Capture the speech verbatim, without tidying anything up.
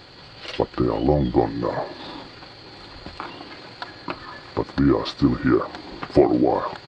but they are long gone now. But we are still here for a while.